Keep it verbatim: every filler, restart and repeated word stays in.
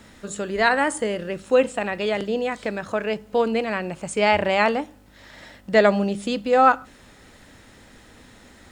Consolidadas, se refuerzan aquellas líneas que mejor responden a las necesidades reales de los municipios.